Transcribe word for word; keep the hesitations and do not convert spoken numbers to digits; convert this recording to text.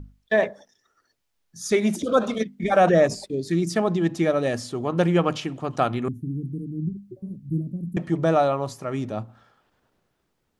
Cioè, se iniziamo a dimenticare adesso, se iniziamo a dimenticare adesso, quando arriviamo a cinquanta anni non ci ricorderemo nulla della parte più bella della nostra vita.